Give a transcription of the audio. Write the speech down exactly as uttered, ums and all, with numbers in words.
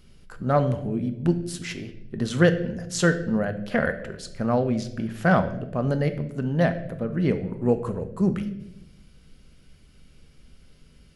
Kunanhui Butsushi, it is written that certain red characters can always be found upon the nape of the neck of a real Rokuro Gubi.